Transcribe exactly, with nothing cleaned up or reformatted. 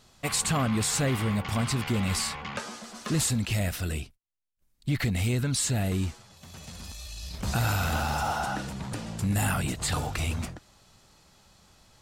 Next time you're savouring a pint of Guinness, listen carefully. You can hear them say, "Ah, now you're talking."